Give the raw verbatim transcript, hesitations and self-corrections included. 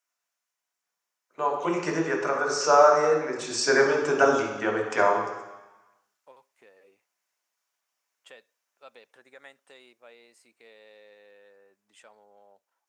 No, quelli che devi attraversare necessariamente dall'India, mettiamo. Ok. Cioè, vabbè, praticamente i paesi che, diciamo,